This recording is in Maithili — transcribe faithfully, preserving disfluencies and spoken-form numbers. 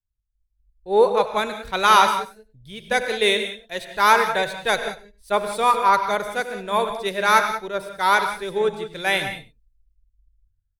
ओ अपन खलास गीतक लेल स्टारडस्टक सबसँ आकर्षक नव चेहराक पुरस्कार सेहो जितलनि।